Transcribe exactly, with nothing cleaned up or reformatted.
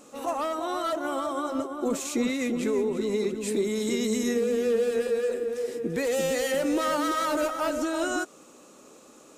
Haran uşijoyi çiye bemar az